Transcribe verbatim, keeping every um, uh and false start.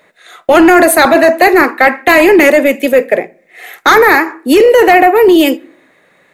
உன்னோட சபதத்தை நான் கட்டாயம் நிறைவேற்றி வைக்கிறேன். ஆனா இந்த தடவை நீ என்